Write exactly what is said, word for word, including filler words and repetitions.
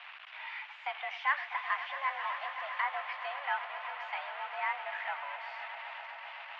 Cette charte a finalement été adoptée lors du Conseil mondial de Florence.